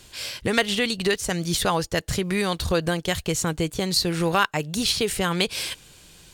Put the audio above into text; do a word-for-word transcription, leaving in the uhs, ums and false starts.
Le match de Ligue deux de samedi soir au Stade Tribu entre Dunkerque et Saint-Etienne se jouera à guichet fermé.